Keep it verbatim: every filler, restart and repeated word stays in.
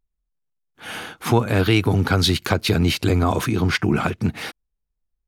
Vor Erregung kann sich Katja nicht länger auf ihrem Stuhl halten.